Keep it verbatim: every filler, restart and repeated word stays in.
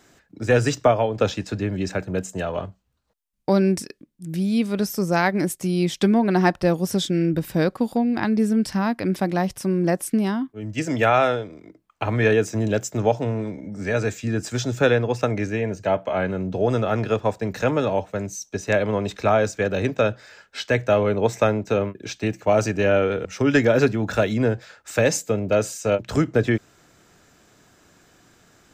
sehr sichtbarer Unterschied zu dem, wie es halt im letzten Jahr war. Und wie würdest du sagen, ist die Stimmung innerhalb der russischen Bevölkerung an diesem Tag im Vergleich zum letzten Jahr? In diesem Jahr haben wir jetzt in den letzten Wochen sehr, sehr viele Zwischenfälle in Russland gesehen. Es gab einen Drohnenangriff auf den Kreml, auch wenn es bisher immer noch nicht klar ist, wer dahinter steckt. Aber in Russland äh, steht quasi der Schuldige, also die Ukraine, fest. Und das äh, trübt natürlich